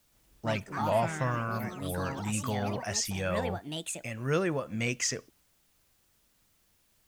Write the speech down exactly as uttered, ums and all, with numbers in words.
Like Like law law firm, firm or or legal legal S E O. S E O, Really what makes it and really what makes it